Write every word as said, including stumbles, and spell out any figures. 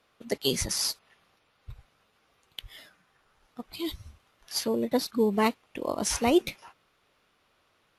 of the cases. Okay, so let us go back to our slide.